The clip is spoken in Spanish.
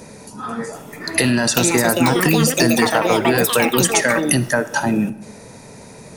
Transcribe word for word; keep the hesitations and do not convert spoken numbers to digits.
En la sociedad matriz del desarrollo de juegos Chair Entertainment.